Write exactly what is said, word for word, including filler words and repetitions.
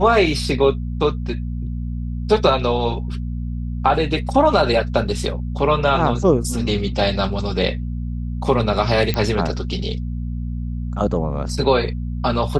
怖い仕事って、ちょっとあの、あれでコロナでやったんですよ。コロナああ、のそうですね。薬みたいなもので、コロナが流行り始めはい。た時に、あると思います。すごい、あの、